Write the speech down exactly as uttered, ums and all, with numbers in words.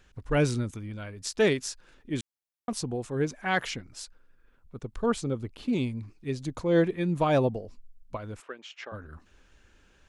The President of the United States is responsible for his actions, but the person of the king is declared inviolable by the French Charter.